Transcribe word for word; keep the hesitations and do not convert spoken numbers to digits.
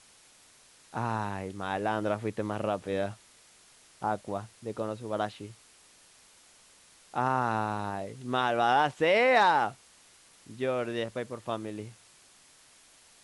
Ay, malandra, fuiste más rápida. Aqua, de Konosubarashi. Ay, malvada sea. Jordi, Spy por Family.